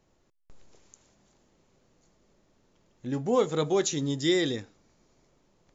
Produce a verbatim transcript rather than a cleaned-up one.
любовь в рабочей недели